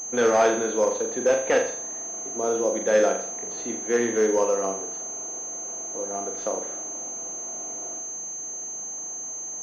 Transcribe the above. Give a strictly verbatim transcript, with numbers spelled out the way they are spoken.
on the horizon as well. So to that cat, it might as well be daylight. You can see very, very well around it, or around itself.